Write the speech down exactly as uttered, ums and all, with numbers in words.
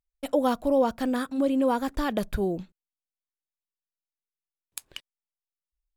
ugakorwo wa kana mweri-inĩ wa gatandatũ.